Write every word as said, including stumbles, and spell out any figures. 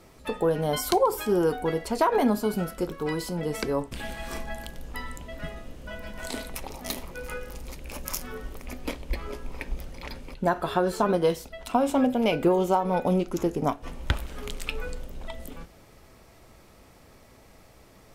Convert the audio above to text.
とこれね、ソース、これチャジャン麺のソースにつけると美味しいんですよ。中春雨です。春雨とね、餃子のお肉的な。